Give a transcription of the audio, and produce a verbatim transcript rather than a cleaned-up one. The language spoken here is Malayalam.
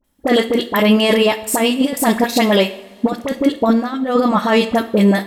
തലത്തിൽ അരങ്ങേറിയ സൈനിക സംഘർഷങ്ങളെ മൊത്തത്തിൽ ഒന്നാം ലോക മഹായുദ്ധം എന്ന്